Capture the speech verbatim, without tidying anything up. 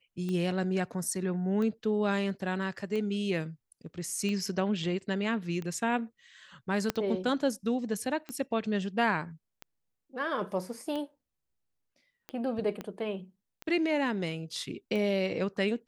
e ela me aconselhou muito a entrar na academia. Eu preciso dar um jeito na minha vida, sabe? Mas eu tô com Sei. tantas dúvidas. Será que você pode me ajudar? Ah, posso sim. Que dúvida que tu tem? Primeiramente, eh, eu tenho